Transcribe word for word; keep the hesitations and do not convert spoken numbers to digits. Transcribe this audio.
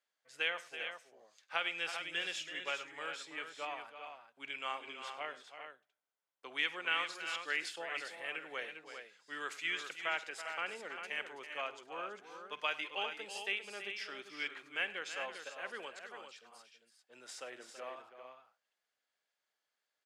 Therefore, having this ministry by the mercy of God, we do not lose heart. But we have renounced disgraceful, underhanded ways. We refuse to practice cunning or to tamper with God's word, but by the open statement of the truth, we would commend ourselves to everyone's conscience in the sight of God.